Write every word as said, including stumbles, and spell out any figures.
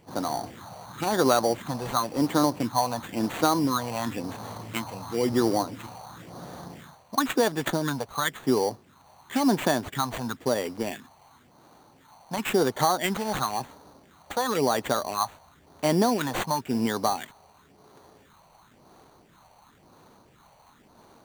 ethanol. Higher levels can dissolve internal components in some marine engines and can void your warranty. Once you have determined the correct fuel, common sense comes into play again. Make sure the car engine is off, trailer lights are off, and no one is smoking nearby.